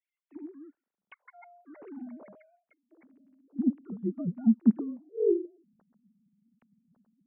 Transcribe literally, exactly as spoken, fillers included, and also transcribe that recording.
Così fantastico.